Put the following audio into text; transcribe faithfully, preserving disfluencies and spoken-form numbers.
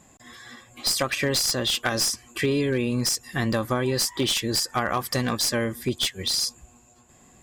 Structures such as tree rings and the various tissues are often observed features.